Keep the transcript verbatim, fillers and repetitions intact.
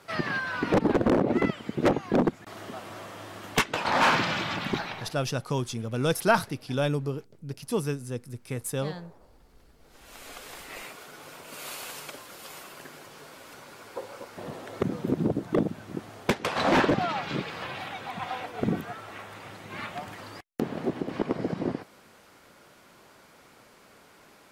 השלב של הקואוצ'ינג, אבל לא הצלחתי, כי לא היינו, בקיצור, זה, זה, זה קצר. כן.